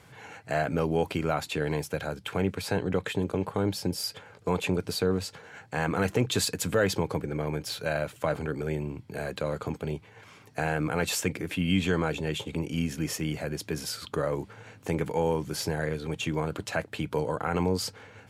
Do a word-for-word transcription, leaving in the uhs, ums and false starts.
Uh, Milwaukee last year announced that had a twenty percent reduction in gun crime since launching with the service. Um, and I think just it's a very small company at the moment, uh, five hundred million dollars uh, company. Um, and I just think if you use your imagination, you can easily see how this business will grow. Think of all the scenarios in which you want to protect people or animals.